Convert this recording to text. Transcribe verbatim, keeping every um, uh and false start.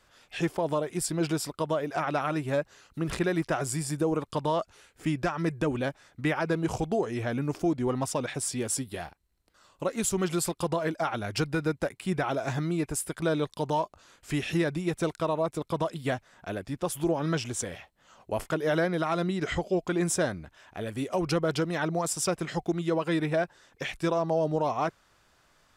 حفاظ رئيس مجلس القضاء الأعلى عليها من خلال تعزيز دور القضاء في دعم الدولة بعدم خضوعها للنفوذ والمصالح السياسية. رئيس مجلس القضاء الأعلى جدد التأكيد على أهمية استقلال القضاء في حيادية القرارات القضائية التي تصدر عن مجلسه وفق الإعلان العالمي لحقوق الإنسان الذي أوجب جميع المؤسسات الحكومية وغيرها احترام ومراعاة